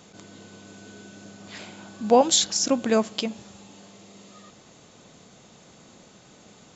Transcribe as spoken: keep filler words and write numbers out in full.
бомж с рублевки